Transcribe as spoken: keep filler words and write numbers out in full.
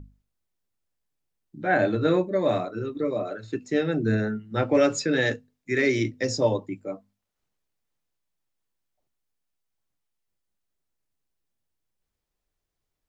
Bello, devo provare, devo provare. Effettivamente è una colazione direi esotica.